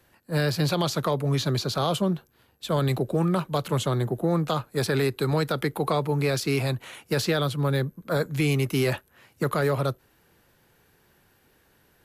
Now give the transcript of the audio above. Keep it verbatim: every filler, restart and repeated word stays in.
sen samassa kaupungissa, missä sä asun. Se on niin kuin kunna, Batrun se on niin kuin kunta ja se liittyy muita pikkukaupunkia siihen ja siellä on semmoinen äh, viinitie, joka johdat